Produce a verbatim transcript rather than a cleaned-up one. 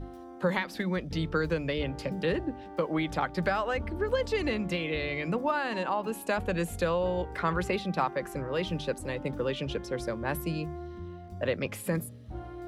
Perhaps we went deeper than they intended, but we talked about like religion and dating and the one and all this stuff that is still conversation topics in relationships. And I think relationships are so messy that it makes sense